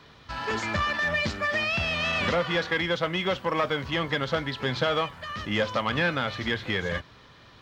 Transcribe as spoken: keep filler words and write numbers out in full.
Gracias, queridos amigos, por la atención que nos han dispensado y hasta mañana, si Dios quiere.